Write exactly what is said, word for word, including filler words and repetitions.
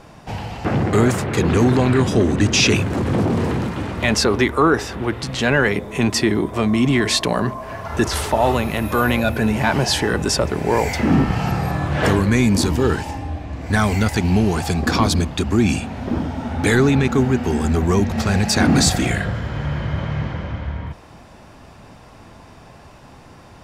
Earth can no longer hold its shape. And so the Earth would degenerate into a meteor storm that's falling and burning up in the atmosphere of this other world. The remains of Earth, now nothing more than cosmic debris, barely make a ripple in the rogue planet's atmosphere.